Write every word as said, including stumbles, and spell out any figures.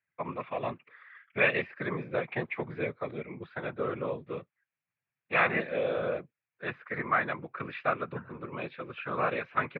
falan ve eskrim izlerken çok zevk alıyorum. Bu sene de öyle oldu. Yani e, eskrim aynen bu kılıçlarla dokundurmaya çalışıyorlar ya, sanki